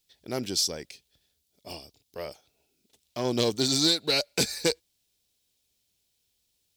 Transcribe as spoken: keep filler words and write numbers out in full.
And I'm just like, oh, bruh, I don't know if this is it, bruh.